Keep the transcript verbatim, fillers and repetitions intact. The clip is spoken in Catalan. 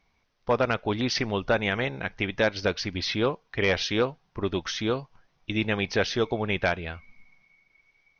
Poden acollir simultàniament activitats d'exhibició, creació, producció i dinamització comunitària.